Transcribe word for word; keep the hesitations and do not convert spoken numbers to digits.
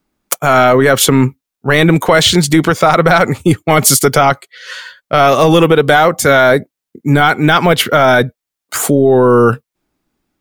Uh, we have some random questions Duper thought about, and he wants us to talk uh, a little bit about. Uh, not not much uh, for